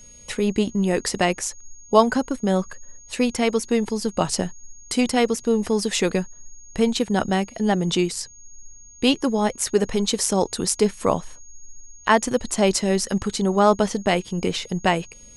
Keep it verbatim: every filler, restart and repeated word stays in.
three beaten yolks of eggs, one cup of milk, three tablespoonfuls of butter, two tablespoonfuls of sugar, pinch of nutmeg and lemon juice. Beat the whites with a pinch of salt to a stiff froth. Add to the potatoes and put in a well-buttered baking dish and bake.